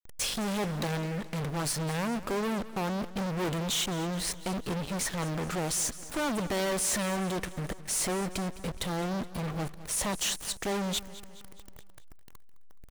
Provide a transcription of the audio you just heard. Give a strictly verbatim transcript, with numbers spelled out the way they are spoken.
he had done, and was now going on in wooden shoes and in his humble dress. For the bell sounded with so deep a tone and with such strange